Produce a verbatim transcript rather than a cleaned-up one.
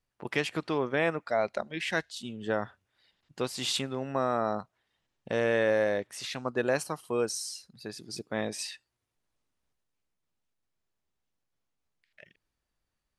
Porque acho que eu tô vendo, cara, tá meio chatinho já. Tô assistindo uma é, que se chama The Last of Us. Não sei se você conhece.